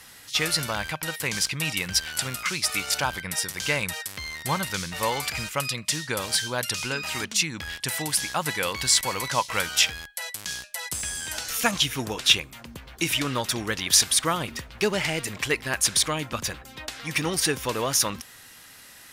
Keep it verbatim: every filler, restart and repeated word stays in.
chosen by a couple of famous comedians to increase the extravagance of the game. One of them involved confronting two girls who had to blow through a tube to force the other girl to swallow a cockroach. Thank you for watching. If you're not already subscribed, go ahead and click that subscribe button. You can also follow us on